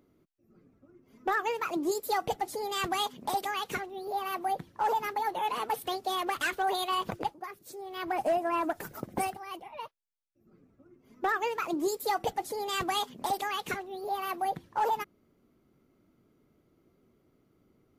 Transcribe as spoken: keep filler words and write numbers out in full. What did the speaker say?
Boy, I'm really about to get your pickle chin that boy. Eggo that country head that boy. Oh, head that boy, oh, dirty that boy. Stink that boy. Afro head that. Lip gloss chin that boy. Eggo that boy. Eggo that dirty. Boy, I'm really about to get your pickle chin that boy. Eggo that country head that boy. Oh, head that.